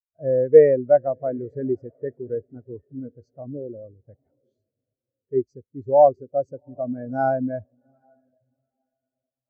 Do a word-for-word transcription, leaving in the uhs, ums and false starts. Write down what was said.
veel väga palju selliseid tegureid, nagu nimetaks ka meeleoludega. Kõik see visuaalsed asjad, mida me näeme,